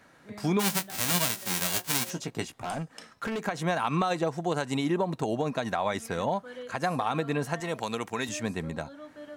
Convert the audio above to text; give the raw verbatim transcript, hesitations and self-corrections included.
분홍색 배너가 있습니다. 오프닝 추측 게시판. 클릭하시면 안마의자 후보 사진이 일 번부터 오 번까지 나와 있어요. 가장 마음에 드는 사진의 번호를 보내주시면 됩니다.